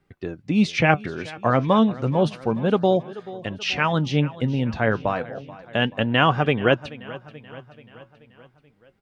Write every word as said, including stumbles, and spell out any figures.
These chapters are among the most formidable and challenging in the entire Bible. And, and now having read through